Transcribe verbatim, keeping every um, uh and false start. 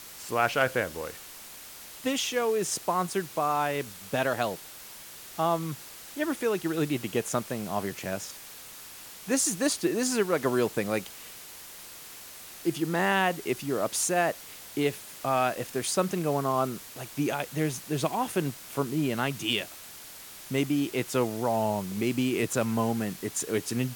slash iFanboy. This show is sponsored by BetterHelp. Um, you ever feel like you really need to get something off your chest? This is this this is a, like a real thing. Like, if you're mad, if you're upset, if uh, if there's something going on, like the uh, there's there's often for me an idea. Maybe it's a wrong. Maybe it's a moment. It's it's an